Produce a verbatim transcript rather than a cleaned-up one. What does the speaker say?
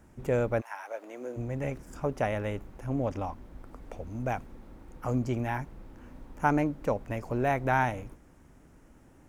เจอปัญหาแบบนี้มึงไม่ได้เข้าใจอะไรทั้งหมดหรอกผมแบบเอาจริงๆนะถ้าแม่งจบในคนแรกได้